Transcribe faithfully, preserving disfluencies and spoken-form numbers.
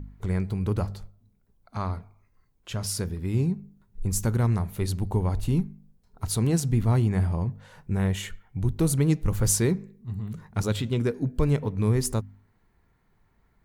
klientům dodat. A čas se vyvíjí, Instagram nám Facebookovatí a co mě zbývá jiného, než buď to změnit profesi mm-hmm. a začít někde úplně od nuly stát